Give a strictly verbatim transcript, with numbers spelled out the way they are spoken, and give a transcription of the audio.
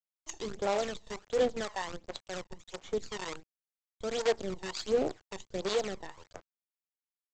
inclouen estructures mecàniques per a construcció civil, torres de transmissió, fusteria metàl·lica.